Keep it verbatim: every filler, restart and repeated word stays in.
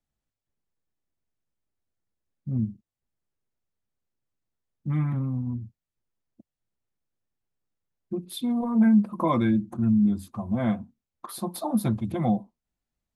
うん。うん。うちはレンタカーで行くんですかね。草津温泉って言っても、